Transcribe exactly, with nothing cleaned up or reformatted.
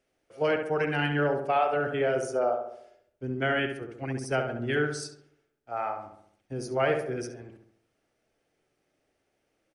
Floyd, forty-nine-year-old father. He has uh, been married for twenty-seven years. Um, his wife is in